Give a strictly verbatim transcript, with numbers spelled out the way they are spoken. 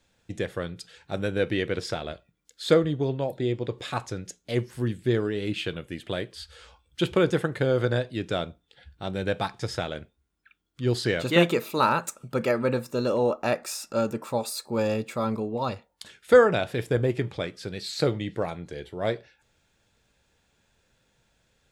different, and then they'll be able to sell it. Sony will not be able to patent every variation of these plates. Just put a different curve in it, you're done. And then they're back to selling. You'll see it. Just yeah. make it flat, but get rid of the little X, uh, the cross, square, triangle, Y. Fair enough if they're making plates and it's Sony branded, right?